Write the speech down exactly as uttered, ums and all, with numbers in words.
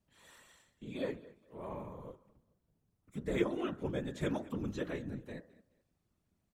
이게 어, 그 내용을 보면 제목도 문제가 있는데